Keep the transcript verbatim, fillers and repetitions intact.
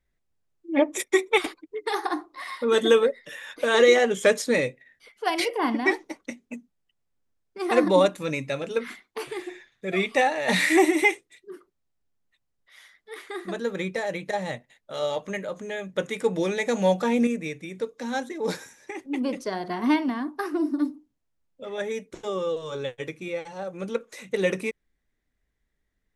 मतलब, अरे यार सच में। फनी था ना? अरे बहुत फनी था मतलब। रीटा। मतलब रीटा रीटा है, अ, अपने अपने पति को बोलने का मौका ही नहीं देती, तो कहाँ से वो। बेचारा है ना। वही तो, लड़की है मतलब, ये लड़की